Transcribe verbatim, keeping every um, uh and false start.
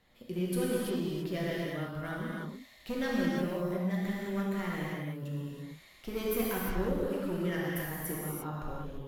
Rĩtwa nĩ kĩgunyũ kĩa rangi wa brown, kĩna maitho na kanua ka rangi mũirũ, kĩrĩte apple gĩkaumĩra gatagatĩ wa apple.